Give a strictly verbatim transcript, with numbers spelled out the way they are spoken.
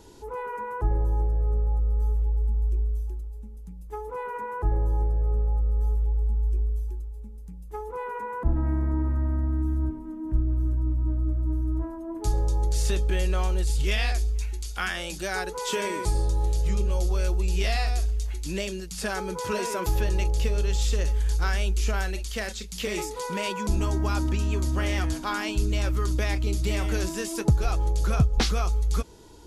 Sipping on this yak, I ain't gotta chase. You know where we at, name the time and place. I'm finna kill this shit, I ain't trying to catch a case. Man, you know I be around, I ain't never backing down. Cause it's a go, go, go, go.